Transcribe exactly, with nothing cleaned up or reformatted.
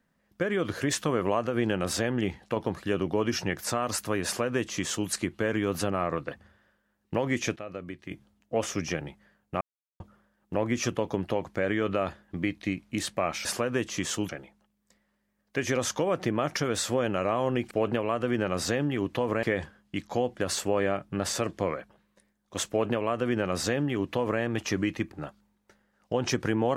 Period Hristove vladavine na zemlji tokom hiljadugodišnjeg carstva je sljedeći sudski period za narode. Mnogi će tada biti osuđeni. Naravno, mnogi će tokom tog perioda biti i spašeni. Sljedeći suđeni. Te će raskovati mačeve svoje na raonik, podnja vladavine na zemlji u to vreme i koplja svoja na srpove. Gospodnja vladavina na zemlji u to vreme će biti pna. On će primorati